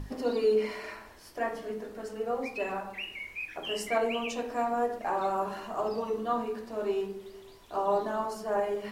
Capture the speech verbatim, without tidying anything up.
ktorí stratili trpezlivosť a, a prestali ho očakávať, a, ale boli mnohí, ktorí o, naozaj